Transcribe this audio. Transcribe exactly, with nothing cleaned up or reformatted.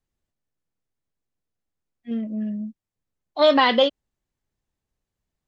Ừ, ừ. Ê bà đi